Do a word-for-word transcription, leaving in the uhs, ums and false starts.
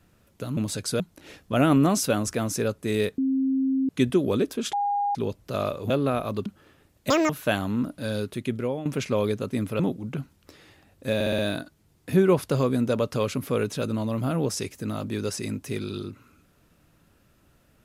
den homosexuella. Varannan svensk anser att det är mycket dåligt förslag att låta homosexuella adoptera. En av fem eh, tycker bra om förslaget att införa mord. Eh, hur ofta hör vi en debattör som företräder någon av de här åsikterna bjudas in till